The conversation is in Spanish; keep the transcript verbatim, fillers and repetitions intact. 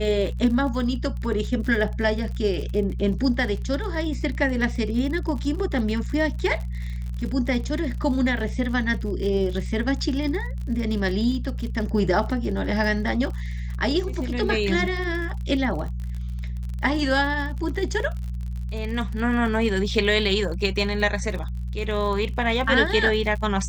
eh, es más bonito, por ejemplo, las playas que en, en Punta de Choros, ahí cerca de La Serena, Coquimbo, también fui a esquiar, que Punta de Choros es como una reserva natu eh, reserva chilena de animalitos que están cuidados para que no les hagan daño. Ahí es un Sí, sí, lo he poquito más leído. clara el agua. ¿Has ido a Punta de Choros? Eh, no, no, no, no he ido. Dije, lo he leído, que tienen la reserva. Quiero ir para allá, pero quiero Ah, ir a conocer.